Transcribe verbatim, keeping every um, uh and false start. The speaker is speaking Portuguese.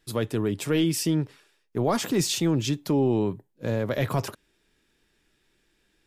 vai ter Ray Tracing. Eu acho que eles tinham dito... É, é quatro K.